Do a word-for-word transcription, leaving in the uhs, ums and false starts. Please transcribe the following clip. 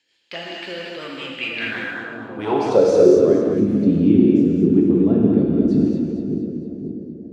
Dan kepemimpinan. We also celebrate fifty years of the Whitlam Labor government.